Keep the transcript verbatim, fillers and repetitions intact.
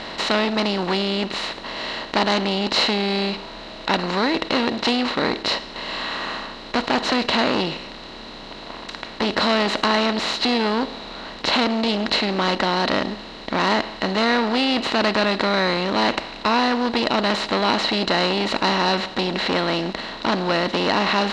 so many weeds that I need to unroot and de-root. But that's okay, because I am still tending to my garden, right? And there are weeds that are going to grow. Like, I will be honest, the last few days I have been feeling unworthy. I have